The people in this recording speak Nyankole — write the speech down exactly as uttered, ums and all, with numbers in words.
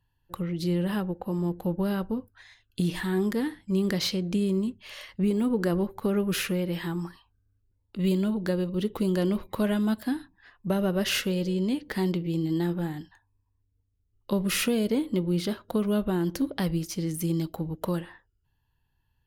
Kurugirira aha bukomooko bwabo, ihanga ningashi ediini biine obugabe okukora obushwere hamwe. Biine obugabe burikwingana okukora amaka baaba bashweriine kandi biine n'abaana. Obushwere nibwija kukorwa abantu abiikiriziine kubukora.